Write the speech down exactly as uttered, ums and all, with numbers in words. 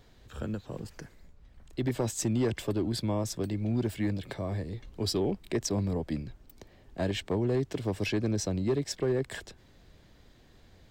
behalten. Ich bin fasziniert von den Ausmaßen, die die Mauern früher hatten. Und so geht es auch um Robin. Er ist Bauleiter von verschiedenen Sanierungsprojekten